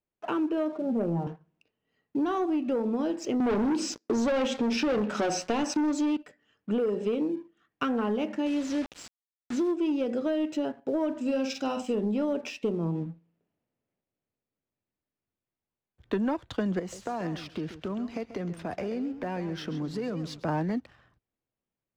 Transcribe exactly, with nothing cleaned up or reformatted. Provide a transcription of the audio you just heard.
am Birkenwehr. Na wie damals im Mums, seuchten schön Christasmusik, Glöwin, anger lecker gesitzt, so wie gegrillte Brotwürster für'n Jodstimmung. Die Nordrhein-Westfalen-Stiftung hat dem Verein Bergische Museumsbahnen